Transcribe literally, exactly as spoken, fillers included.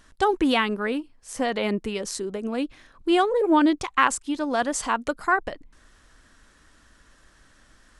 "Don't be angry," said Anthea soothingly. "We only wanted to ask you to let us have the carpet."